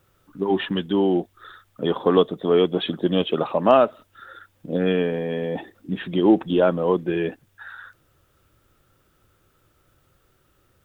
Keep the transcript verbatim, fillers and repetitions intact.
לא הושמדו היכולות הצבאיות והשלטוניות של החמאס, נפגעו פגיעה מאוד